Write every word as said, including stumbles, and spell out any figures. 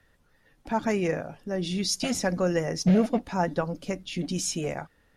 Par ailleurs, la justice angolaise n'ouvre pas d'enquête judiciaire.